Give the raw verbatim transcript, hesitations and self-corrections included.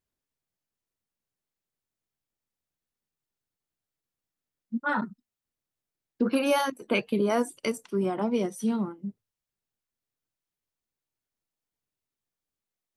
Ah, tú querías, te querías estudiar aviación.